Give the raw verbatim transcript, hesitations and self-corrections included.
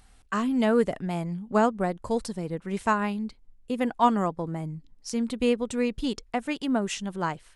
I know that men, well-bred, cultivated, refined, even honorable men, seem to be able to repeat every emotion of life.